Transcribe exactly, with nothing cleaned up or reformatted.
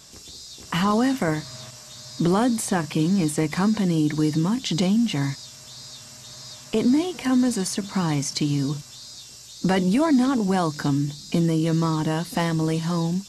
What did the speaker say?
However, blood-sucking is accompanied with much danger. It may come as a surprise to you, but you're not welcome in the Yamada family home.